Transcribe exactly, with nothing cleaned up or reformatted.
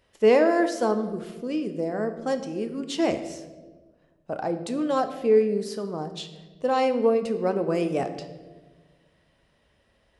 There are some who flee, there are plenty who chase. But I do not fear you so much that I am going to run away yet.